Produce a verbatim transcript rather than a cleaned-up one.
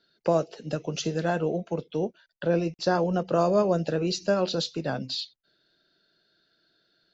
pot, de considerar-ho oportú, realitzar una prova o entrevista als aspirants.